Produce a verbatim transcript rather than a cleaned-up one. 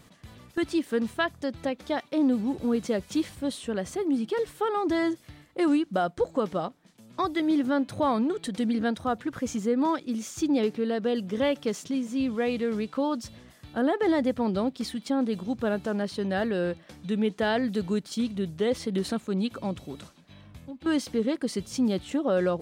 Petit fun fact, Taka et Nobu ont été actifs sur la scène musicale finlandaise. Et oui, bah pourquoi pas. En deux mille vingt-trois, en août deux mille vingt-trois plus précisément, ils signent avec le label grec Sleazy Rider Records, un label indépendant qui soutient des groupes à l'international euh, de métal, de gothique, de death et de symphonique entre autres. On peut espérer que cette signature euh, leur